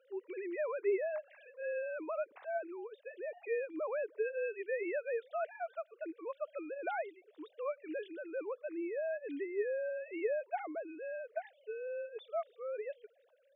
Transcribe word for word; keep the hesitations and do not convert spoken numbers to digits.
وثمانية ومئة مرة ثانية واستهلاك مواد غذائية غير صالحة خاصة في الوسط العائلي. مستوى اللجنة الوطنية اللي هي تعمل تحت إشراف رئاسة